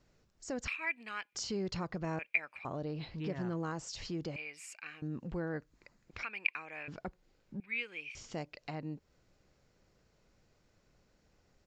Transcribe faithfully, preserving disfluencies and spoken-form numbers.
So it's hard not to talk about air quality, yeah. given the last few days. Um, we're coming out of a really thick and